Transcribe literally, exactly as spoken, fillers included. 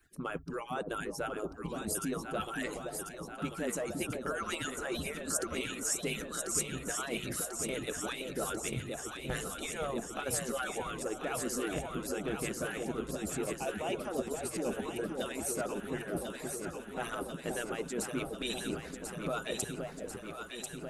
my broad knives out of broad steel die, because I think early on I used a stainless knife and it weighed on me. And you know, us drywallers, like that was it. It was like, okay, back to the blue steel. I like how the blue steel has a nice subtle clear, um, and that might just be me, but